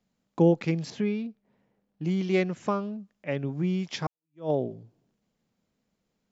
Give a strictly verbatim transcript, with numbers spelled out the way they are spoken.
Goh Keng Swee Li Lienfung and Wee Cho Yaw